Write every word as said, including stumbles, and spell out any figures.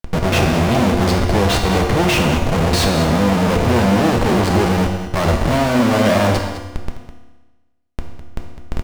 Of course, the location of the ceremony that the miracle was given by the plan whereas